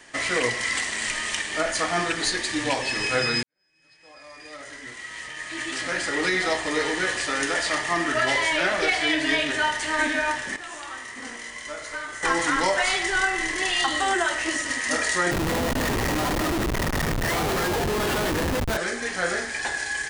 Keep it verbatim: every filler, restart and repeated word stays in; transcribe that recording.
Sure. That's one hundred sixty watts you'll have in. That's quite hard work, isn't it? Okay, so we'll ease off a little bit. So that's one hundred watts now. That's easy, isn't it? That's forty watts. I feel like that's twenty watts. Heavy, heavy.